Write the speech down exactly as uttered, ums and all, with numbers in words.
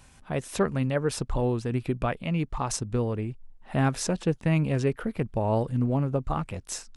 I had certainly never supposed that he could by any possibility have such a thing as a cricket ball in one of the pockets.